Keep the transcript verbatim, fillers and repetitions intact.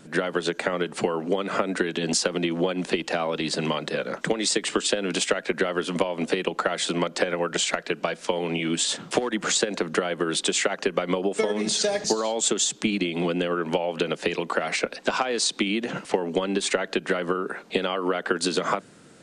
Drivers accounted for one hundred seventy-one fatalities in Montana. twenty-six percent of distracted drivers involved in fatal crashes in Montana were distracted by phone use. forty percent of drivers distracted by mobile phones were also speeding when they were involved in a fatal crash. The highest speed for one distracted driver in our records is one hundred.